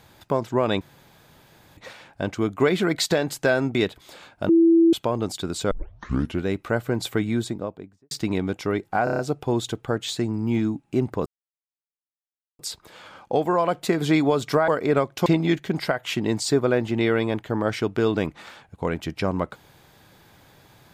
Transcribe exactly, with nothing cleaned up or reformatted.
month running, and to a greater extent than be it. And respondents to the survey noted a preference for using up existing inventory as opposed to purchasing new inputs. Overall activity was dragged in October. Continued contraction in civil engineering and commercial building, according to John McConnell.